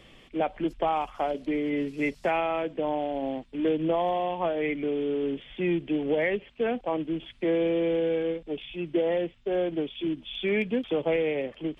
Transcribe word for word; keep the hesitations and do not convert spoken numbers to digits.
la plupart des États dans le nord et le sud-ouest, tandis que le sud-est, le sud-sud serait plus